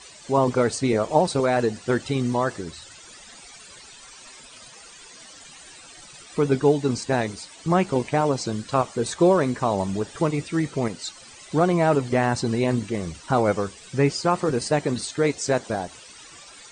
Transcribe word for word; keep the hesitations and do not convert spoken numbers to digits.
while Garcia also added thirteen markers. For the Golden Stags, Michael Callison topped the scoring column with twenty-three points, running out of gas in the endgame. However, they suffered a second straight setback.